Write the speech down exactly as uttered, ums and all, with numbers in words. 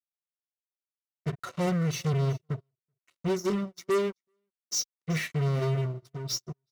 occasionally pleasing to, especially interesting.